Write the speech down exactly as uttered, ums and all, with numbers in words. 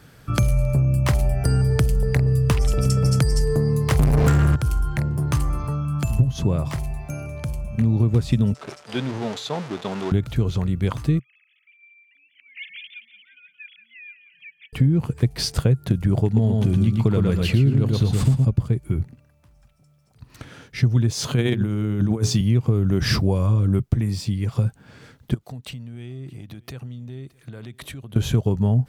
Bonsoir. Nous revoici donc de nouveau ensemble dans nos lectures en liberté. Lecture extraite du roman de Nicolas Mathieu, Leurs enfants après eux. Je vous laisserai le loisir, le choix, le plaisir de continuer et de terminer la lecture de ce roman